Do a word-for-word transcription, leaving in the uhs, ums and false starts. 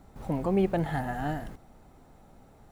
ผมก็มีปัญหา